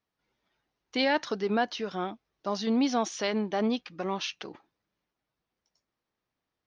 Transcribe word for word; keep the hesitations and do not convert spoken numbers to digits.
Théâtre des Mathurins dans une mise en scène d'Annick Blancheteau.